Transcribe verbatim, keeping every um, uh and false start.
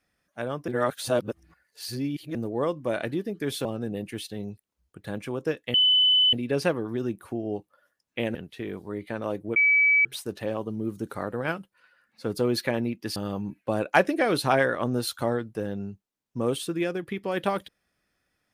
I don't think Rocks have the Zeke in the world, but I do think there's fun and interesting potential with it. And, and he does have a really cool animation too, where he kind of like whips the tail to move the card around. So it's always kind of neat to see. Um, but I think I was higher on this card than most of the other people I talked to.